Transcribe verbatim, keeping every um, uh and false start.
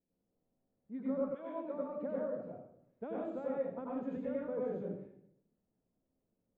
You've got to build on character. Don't say, I'm just a young person.